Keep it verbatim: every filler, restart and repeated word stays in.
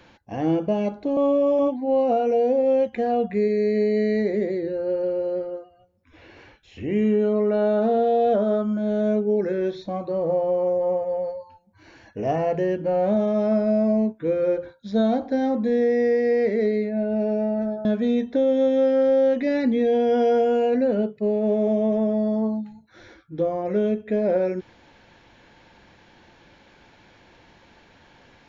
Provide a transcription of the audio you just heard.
Un bateau voile cargué sur la mer où le s'endort, la débarque attardée, vite gagne le port dans le calme.